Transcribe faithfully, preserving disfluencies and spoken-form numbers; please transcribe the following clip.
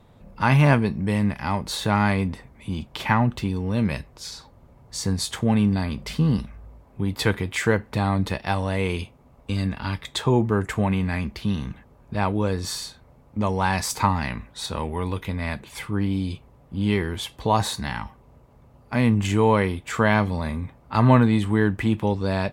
I haven't been outside the county limits since twenty nineteen. We took a trip down to L A in October twenty nineteen. That was the last time, so we're looking at three years plus now. I enjoy traveling. I'm one of these weird people that